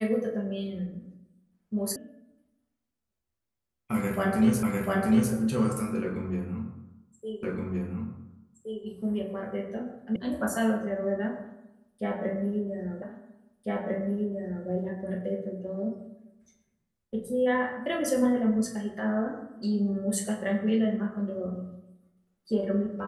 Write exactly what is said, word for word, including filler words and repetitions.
Me gusta también música. Argentina, Juanes, Argentina se Juanes, escucha bastante la cumbia, ¿no? La sí, cumbia, ¿no? sí, y cumbia cuarteto. El año pasado, claro, ¿verdad? Que aprendí a, que aprendí a bailar cuarteto y todo. Es que ah, creo que soy más de la música agitada y música tranquila, además cuando quiero mi paz.